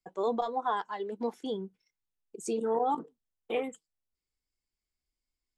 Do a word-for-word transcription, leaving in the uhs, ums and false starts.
todos vamos a- al mismo fin, sino es